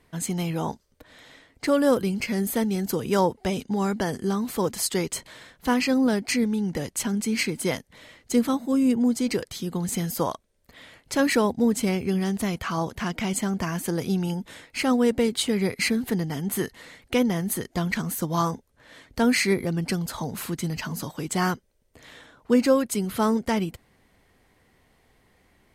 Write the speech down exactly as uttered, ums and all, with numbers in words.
详细内容。周六凌晨三点左右，北墨尔本 Longford Street 发生了致命的枪击事件，警方呼吁目击者提供线索。枪手目前仍然在逃，他开枪打死了一名尚未被确认身份的男子，该男子当场死亡。当时人们正从附近的场所回家。维州警方代理